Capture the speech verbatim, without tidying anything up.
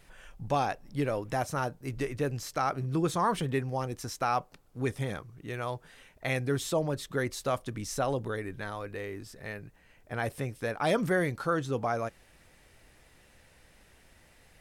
But, you know, that's not, it, it didn't stop. Louis Armstrong didn't want it to stop with him, you know, and there's so much great stuff to be celebrated nowadays. And, and I think that I am very encouraged, though, by like